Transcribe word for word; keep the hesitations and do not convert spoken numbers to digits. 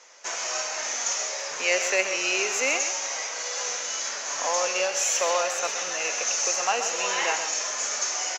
E essa é Rise. Olha só essa boneca, que coisa mais linda.